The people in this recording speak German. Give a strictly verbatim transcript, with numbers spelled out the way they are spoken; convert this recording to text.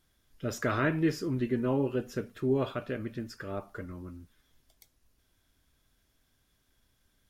Das Geheimnis um die genaue Rezeptur hat er mit ins Grab genommen.